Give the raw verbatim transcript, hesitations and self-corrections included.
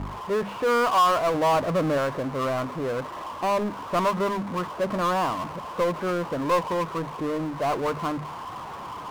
There sure are a lot of Americans around here, and some of them were sticking around. Soldiers and locals were doing that wartime